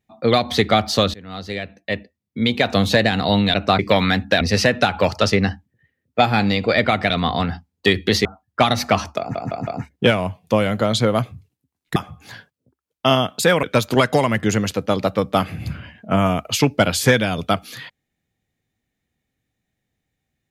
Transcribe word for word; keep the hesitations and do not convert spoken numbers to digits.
lapsi katsoo sinua sille, että, että mikä ton sedän ongelma tai kommentteja, niin se setäkohta siinä vähän niin kuin ekakerma on tyyppisiä karskahtaa. Joo, toi on kanssa hyvä. Uh, seura- tästä tulee kolme kysymystä tältä tota, uh, supersedältä.